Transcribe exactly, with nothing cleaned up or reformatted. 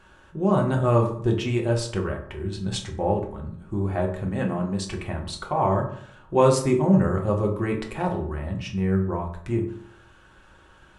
One of the G S directors, Mister Baldwin, who had come in on Mister Camp's car, was the owner of a great cattle ranch near Rock Butte.